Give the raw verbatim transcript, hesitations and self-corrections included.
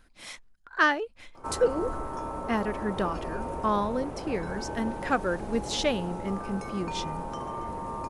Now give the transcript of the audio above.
I, too, added her daughter, all in tears and covered with shame and confusion.